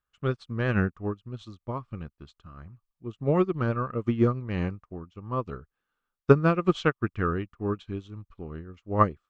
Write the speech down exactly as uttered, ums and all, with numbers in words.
Smith's manner towards Missus Boffin at this time was more the manner of a young man towards a mother than that of a secretary towards his employer's wife.